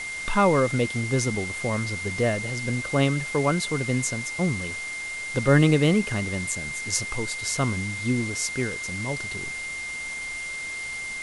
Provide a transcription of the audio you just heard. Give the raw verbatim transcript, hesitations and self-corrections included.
power of making visible the forms of the dead has been claimed for one sort of incense only. The burning of any kind of incense is supposed to summon viewless spirits in multitude.